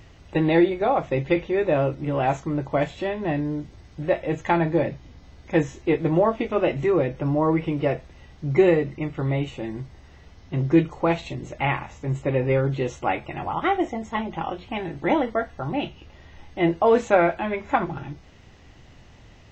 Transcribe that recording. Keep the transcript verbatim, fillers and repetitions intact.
then there you go. If they pick you, they'll you'll ask them the question, and th it's kind of good. Because the more people that do it, the more we can get good information and good questions asked, instead of they're just like, you know, well, I was in Scientology and it really worked for me. And O S A, I mean, come on.